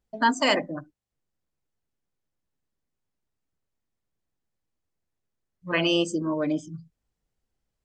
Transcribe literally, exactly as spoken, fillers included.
¿Están cerca? Buenísimo, buenísimo.